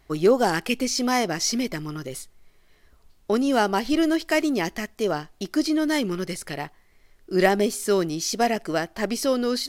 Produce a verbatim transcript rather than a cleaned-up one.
夜が明けてしまえば閉めたものです。鬼は真昼の光に当たっては育児のないものですから、恨めしそうにしばらくは旅僧の後